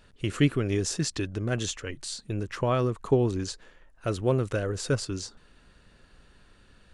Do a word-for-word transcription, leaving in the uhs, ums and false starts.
He frequently assisted the magistrates in the trial of causes as one of their assessors.